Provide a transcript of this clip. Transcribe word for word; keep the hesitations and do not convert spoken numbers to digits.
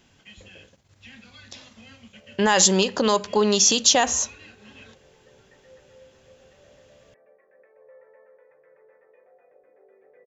Нажми кнопку не сейчас.